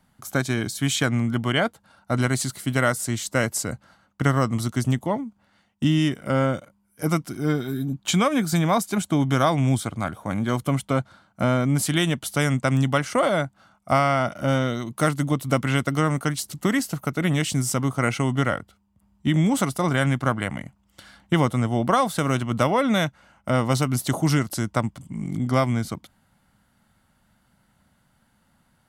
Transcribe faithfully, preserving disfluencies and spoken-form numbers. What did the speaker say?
кстати, священным для бурят, а для Российской Федерации считается природным заказником. И э, этот э, чиновник занимался тем, что убирал мусор на Ольхоне. Дело в том, что э, население постоянно там небольшое, а э, каждый год туда приезжает огромное количество туристов, которые не очень за собой хорошо убирают. И мусор стал реальной проблемой. И вот он его убрал, все вроде бы довольны, э, в особенности хужирцы, там главные, собственно.